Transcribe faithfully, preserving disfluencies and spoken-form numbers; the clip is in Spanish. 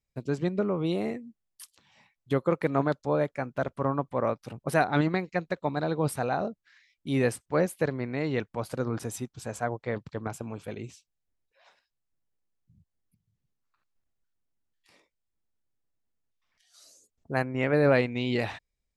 Entonces, viéndolo bien, yo creo que no me puedo decantar por uno o por otro. O sea, a mí me encanta comer algo salado y después terminé y el postre dulcecito, o sea, es algo que, que me hace muy feliz. La nieve de vainilla.